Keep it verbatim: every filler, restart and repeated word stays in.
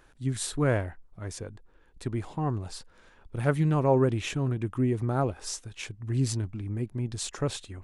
"You swear," I said, "to be harmless, but have you not already shown a degree of malice that should reasonably make me distrust you?"